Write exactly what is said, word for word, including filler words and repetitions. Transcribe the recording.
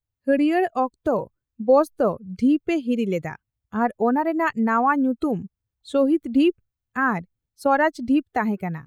ᱦᱟᱹᱲᱭᱟᱹᱨ ᱚᱠᱛᱚ ᱵᱚᱥ ᱫᱚ ᱰᱷᱤᱯ ᱮ ᱦᱤᱨᱤ ᱞᱮᱫᱟ ᱟᱨ ᱚᱱᱟ ᱨᱮᱱᱟᱜ ᱱᱟᱣᱟ ᱧᱩᱛᱩᱢ ᱥᱚᱦᱤᱫᱽ ᱰᱷᱤᱯ ᱟᱨ ᱥᱣᱟᱨᱟᱡᱽ ᱰᱷᱤᱯ ᱛᱟᱦᱮᱸ ᱠᱟᱱᱟ ᱾